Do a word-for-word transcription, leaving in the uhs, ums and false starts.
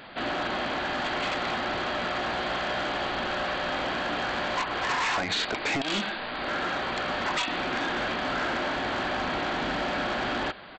Place the pin.